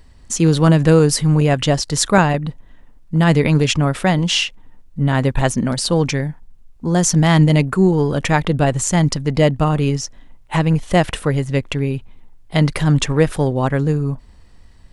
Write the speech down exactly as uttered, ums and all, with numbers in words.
He was one of those whom we have just described, neither English nor French, neither peasant nor soldier, less a man than a ghoul attracted by the scent of the dead bodies, having theft for his victory, and come to rifle Waterloo.